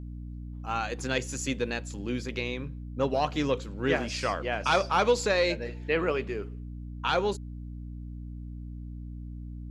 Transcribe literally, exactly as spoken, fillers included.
Uh, it's nice to see the Nets lose a game. Milwaukee looks really yes, sharp. Yes, I, I will say yeah, they, they really do. I will.